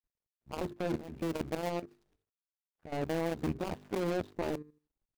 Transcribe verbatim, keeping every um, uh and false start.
Vice President Judy Vance, uh, there will be bus tours from